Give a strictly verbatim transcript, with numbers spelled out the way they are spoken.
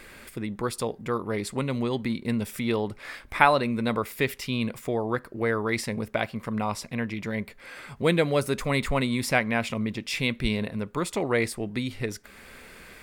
for the Bristol Dirt Race. Wyndham will be in the field, piloting the number fifteen for Rick Ware Racing with backing from N O S Energy Drink. Wyndham was the twenty twenty U S A C National Midget Champion, and the Bristol race will be his